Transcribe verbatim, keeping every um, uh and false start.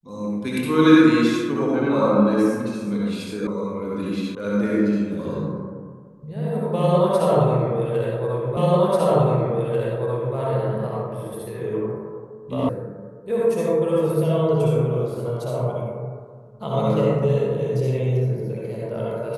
Imm, peki, böyle, değişik bir hobin var mı? Resim çizmek, işte, falan, böyle, değişik, kendi el işi falan. Yani, bağlama çalma gibi öyle hobim bağlama çalma gibi öyle hobim var yani. Halk müziği seviyorum. Yok, çok profesyonel de çok profesyonel çalmıyorum ama kendi, eee, cemiyetimizde, kendi arkadaş